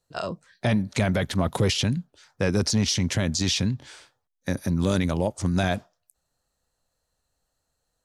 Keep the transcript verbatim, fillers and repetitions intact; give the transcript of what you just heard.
So, and going back to my question, that, that's an interesting transition and, and learning a lot from that.